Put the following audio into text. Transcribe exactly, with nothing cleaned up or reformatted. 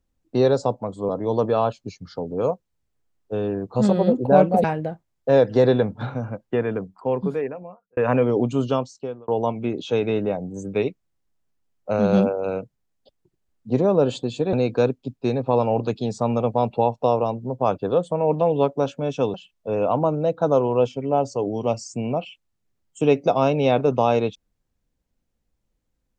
Bir yere sapmak zorlar. Yola bir ağaç düşmüş oluyor. Ee, kasabada Hmm, korku ilerler. geldi. Evet, gerilim. Gerilim. Korku değil ama e, hani böyle ucuz jump scare'lar olan bir şey değil, yani dizi değil. Hı hı. Ee, Giriyorlar işte içeri. Hani garip gittiğini falan, oradaki insanların falan tuhaf davrandığını fark ediyor. Sonra oradan uzaklaşmaya çalış. Ee, ama ne kadar uğraşırlarsa uğraşsınlar sürekli aynı yerde daire